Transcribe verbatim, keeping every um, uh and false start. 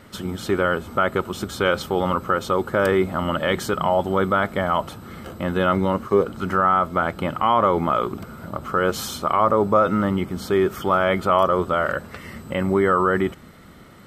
So you can see there, backup was successful. I'm going to press OK. I'm going to exit all the way back out, and then I'm going to put the drive back in auto mode. I press the auto button, and you can see it flags auto there, and we are ready to